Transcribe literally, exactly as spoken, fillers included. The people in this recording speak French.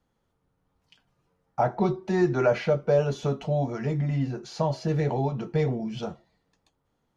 À côté de la chapelle se trouve l'église San Severo de Pérouse.